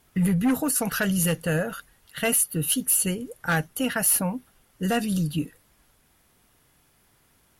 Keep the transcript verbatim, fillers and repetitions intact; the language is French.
Le bureau centralisateur reste fixé à Terrasson-Lavilledieu.